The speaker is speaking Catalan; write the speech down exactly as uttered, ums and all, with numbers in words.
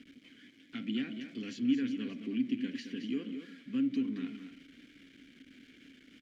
Aviat, les mires de la política exterior van tornar